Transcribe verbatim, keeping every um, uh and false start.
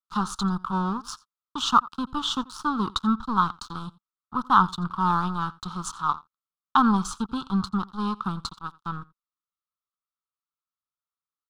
Customer calls, the shopkeeper should salute him politely, without inquiring after his health, unless he be intimately acquainted with him.